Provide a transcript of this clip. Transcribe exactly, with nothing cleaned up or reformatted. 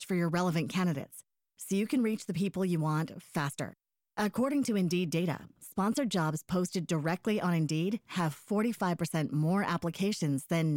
for your relevant candidates, so you can reach the people you want faster. According to Indeed data, sponsored jobs posted directly on Indeed have forty-five percent more applications than